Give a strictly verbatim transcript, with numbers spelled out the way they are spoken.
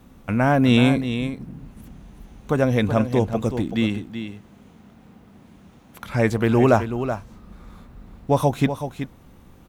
หน้านี้ก็ยังเห็นทำตัวปกติดีใครจะไปรู้ล่ะว่าเขาคิดว่าเขาคิด